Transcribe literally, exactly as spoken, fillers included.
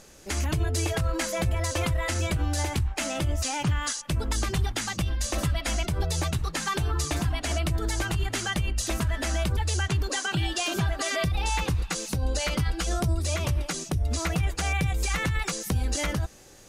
Cama tú y yo vamos a hacer que la tierra tiemble y me seca. Tú estás pa' mí, yo estoy pa' ti. Tú sabes, bebé, tú estás pa' tú estás pa' mí. Tú sabes, bebé, tú estás pa' mí, yo estoy pa' ti. Tú sabes, bebé, yo estoy pa' ti, tú estás pa' mí. Tú sabes, bebé, sube la music. Muy especial, siempre lo